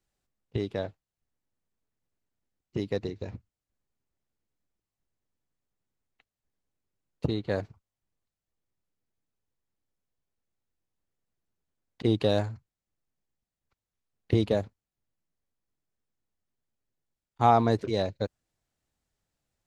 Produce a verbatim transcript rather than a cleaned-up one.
ठीक है। ठीक है। ठीक है। ठीक है। ठीक है। ठीक है। हाँ मैं किया है।